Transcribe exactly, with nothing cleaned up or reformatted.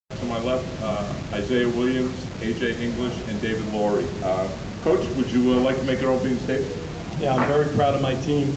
To my left, uh, Isaiah Williams, A J English, and David Laurie. Uh, Coach, would you uh, like to make an opening statement? Yeah, I'm very proud of my team.